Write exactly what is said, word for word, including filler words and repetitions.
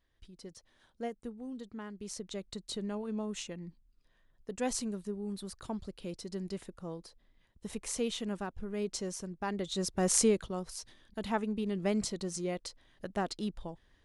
repeated. Let the wounded man be subjected to no emotion. The dressing of the wounds was complicated and difficult. The fixation of apparatus and bandages by cerecloths not having been invented as yet at that epoch.